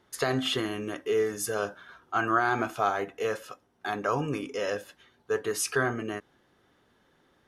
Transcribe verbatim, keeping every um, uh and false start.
Extension is uh, unramified if and only if the discriminant